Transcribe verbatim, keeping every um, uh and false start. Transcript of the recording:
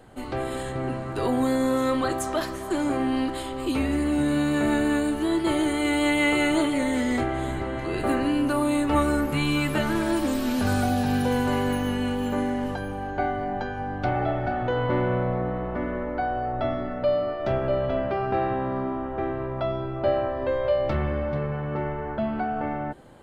Doğamat baktım yüzüne, gözüm doymaz didarından.